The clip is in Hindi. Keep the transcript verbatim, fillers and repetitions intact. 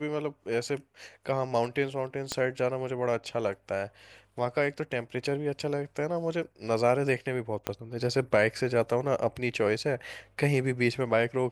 भी मतलब ऐसे कहाँ माउंटेन्स माउंटेन्स साइड जाना मुझे बड़ा अच्छा लगता है। वहाँ का एक तो टेम्परेचर भी अच्छा लगता है ना मुझे, नज़ारे देखने भी बहुत पसंद है। जैसे बाइक से जाता हूँ ना, अपनी चॉइस है, कहीं भी बीच में बाइक रोक